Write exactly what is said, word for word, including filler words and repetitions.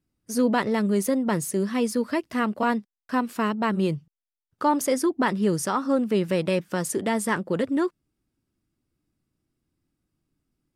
Dù bạn là người dân bản xứ hay du khách tham quan, khám phá ba miền, com sẽ giúp bạn hiểu rõ hơn về vẻ đẹp và sự đa dạng của đất nước.